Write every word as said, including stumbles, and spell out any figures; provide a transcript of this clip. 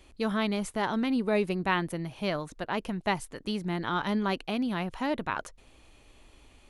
Your Highness, there are many roving bands in the hills, but I confess that these men are unlike any I have heard about.